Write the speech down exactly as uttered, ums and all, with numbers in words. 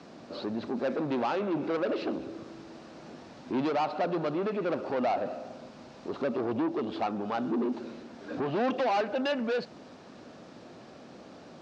से जिसको कहते हैं डिवाइन इंटरवेंशन। ये जो रास्ता जो मदीने की तरफ खोला है उसका तो हुजूर को तो सानगुमान भी नहीं था। हुजूर तो अल्टरनेट बेस